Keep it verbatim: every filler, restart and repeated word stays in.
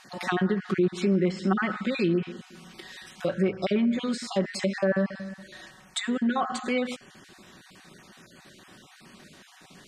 kind of greeting this might be. But the angel said to her, "Do not be afraid."